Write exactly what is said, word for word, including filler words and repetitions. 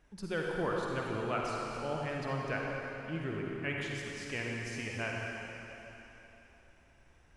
To their course, nevertheless, with all hands on deck, eagerly, anxiously scanning the sea ahead.